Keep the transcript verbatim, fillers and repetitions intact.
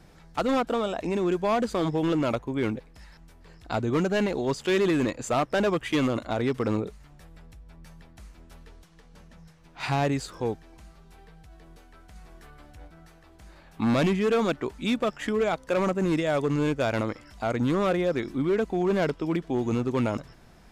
അതുമാത്രമല്ല, ഇങ്ങനെ ഒരുപാട് സംഭവങ്ങൾ നടക്കുകയുണ്ട്. അതുകൊണ്ട് തന്നെ ഓസ്ട്രേലിയയിൽ ഇതിനെ സാത്താന്റെ പക്ഷി എന്നാണ് അറിയപ്പെടുന്നത്. ഹാരിസ് ഹോക്ക്. മനുഷ്യരോ മറ്റോ ഈ പക്ഷിയുടെ ആക്രമണത്തിന് ഇരയാകുന്നതിന് കാരണമേ അറിഞ്ഞോ അറിയാതെ ഇവയുടെ കൂടിനടുത്തുകൂടി പോകുന്നത് കൊണ്ടാണ്.